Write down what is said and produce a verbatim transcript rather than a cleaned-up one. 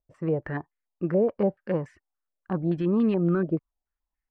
света. гэ эф эс. Объединение многих